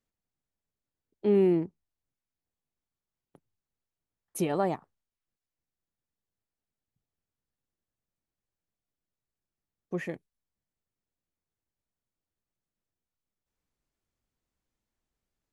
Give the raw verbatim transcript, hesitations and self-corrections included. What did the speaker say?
嗯，结了呀？不是。